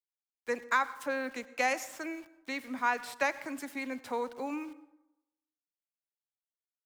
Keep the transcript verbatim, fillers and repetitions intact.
den Apfel gegessen, blieb im Hals stecken, sie fielen tot um.